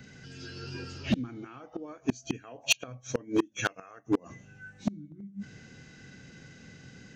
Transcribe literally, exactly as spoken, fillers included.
Managua ist die Hauptstadt von Nicaragua.